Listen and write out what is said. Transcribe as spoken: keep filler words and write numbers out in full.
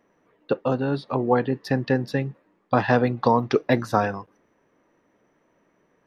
The others avoided sentencing by having gone to exile.